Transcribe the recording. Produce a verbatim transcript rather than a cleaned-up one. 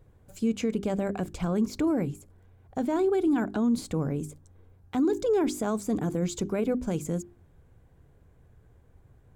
future together of telling stories, evaluating our own stories, and lifting ourselves and others to greater places